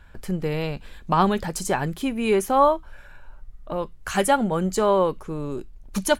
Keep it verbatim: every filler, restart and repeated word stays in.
같은데 마음을 다치지 않기 위해서 어, 가장 먼저 그 붙잡고